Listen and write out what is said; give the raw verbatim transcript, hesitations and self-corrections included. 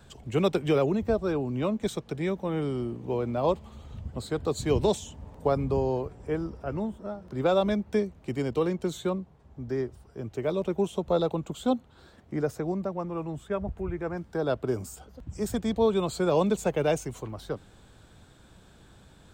Yo, no te, yo la única reunión que he sostenido con el gobernador, ¿no es cierto?, han sido dos. Cuando él anuncia privadamente que tiene toda la intención de entregar los recursos para la construcción, y la segunda cuando lo anunciamos públicamente a la prensa. Ese tipo, yo no sé de dónde él sacará esa información.